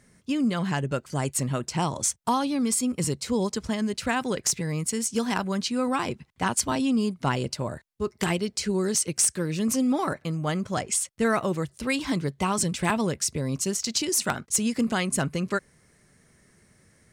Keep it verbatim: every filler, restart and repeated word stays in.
You know how to book flights and hotels. All you're missing is a tool to plan the travel experiences you'll have once you arrive. That's why you need Viator. Book guided tours, excursions, and more in one place. There are over three hundred thousand travel experiences to choose from, so you can find something for